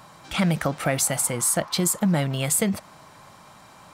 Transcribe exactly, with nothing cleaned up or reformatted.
chemical processes such as ammonia synthesis.